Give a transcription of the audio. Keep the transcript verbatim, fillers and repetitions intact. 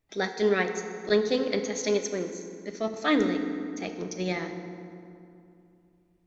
left and right, blinking and testing its wings, before finally taking to the air.